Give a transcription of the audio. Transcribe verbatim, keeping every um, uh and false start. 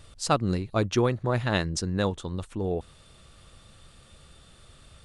Suddenly, I joined my hands and knelt on the floor.